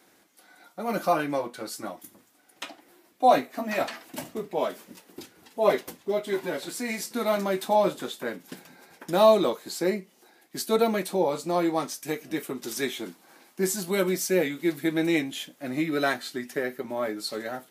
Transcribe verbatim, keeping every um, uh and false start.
I'm going to call him out to us now. Boy, come here. Good boy. Boy, go to your place. You see, he stood on my toes just then. Now look, you see? He stood on my toes, now he wants to take a different position. This is where we say you give him an inch and he will actually take a mile, so you have to